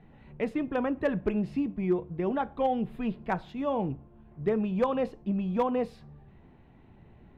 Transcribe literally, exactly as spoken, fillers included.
Es simplemente el principio de una confiscación de millones y millones